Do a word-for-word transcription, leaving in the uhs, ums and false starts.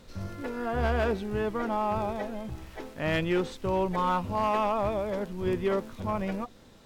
Yes, River Nile, and you stole my heart with your cunning